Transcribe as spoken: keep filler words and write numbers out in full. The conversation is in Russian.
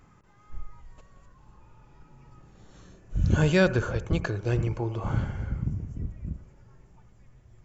а я отдыхать никогда не буду